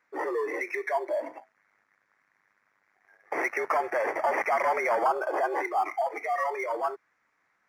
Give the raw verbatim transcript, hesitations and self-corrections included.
Hello, C Q contest. C Q contest, Oscar Romeo one, Zanzibar. Oscar Romeo one.